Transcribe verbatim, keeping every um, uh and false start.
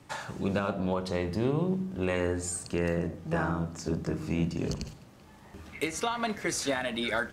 Without much ado, let's get down to the video. Islam and Christianity are